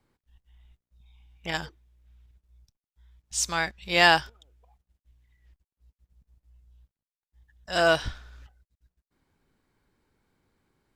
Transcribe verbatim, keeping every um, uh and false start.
Yeah. Smart. Yeah. Uh,